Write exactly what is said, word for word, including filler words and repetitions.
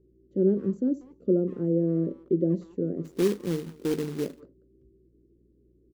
Jalan Asas, Kolam Ayer Industrial Estate and Golden Walk.